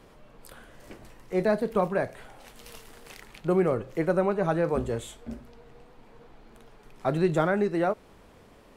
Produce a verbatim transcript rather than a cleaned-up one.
এটা আছে top rack ডোমিনোর, এটা দাম আছে হাজার পঞ্চাশ। আর যদি জানার নিতে যাও